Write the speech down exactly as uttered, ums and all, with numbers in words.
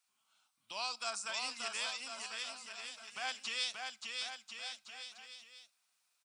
Doğalgazla ilgili, ilgili, ilgili belki belki belki